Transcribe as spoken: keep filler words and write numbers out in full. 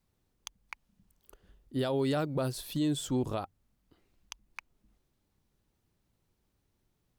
Yau yagbas fien sura.